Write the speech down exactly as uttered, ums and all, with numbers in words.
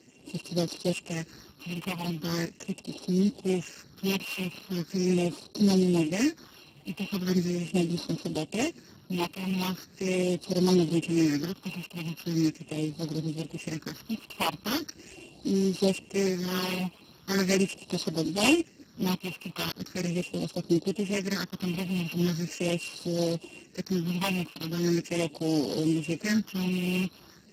just about gestern Wochenende kritiken Wirtschaftspolitik и така близо до свободата. Natomiast formalne włączenie nagród to jest tradycyjnie tutaj w ogrodzie Wielkiej Sierakowskiej w czwartek i jeszcze ale zaliczki to sobie oddaj. Najpierw tylko otworzy się ostatni płyty zagra, a potem również może się z takim wyzwaniem, które damy co roku muzykę, czyli